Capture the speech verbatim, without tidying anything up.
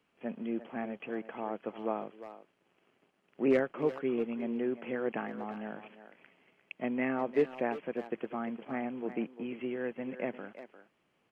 new planetary cause of love. We are co-creating a new paradigm on Earth. And now this facet of the divine plan will be easier than ever